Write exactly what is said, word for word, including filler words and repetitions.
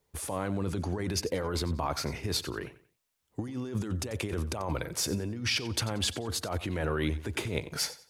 Find one of the greatest eras in boxing history. Relive their decade of dominance in the new Showtime sports documentary, The Kings.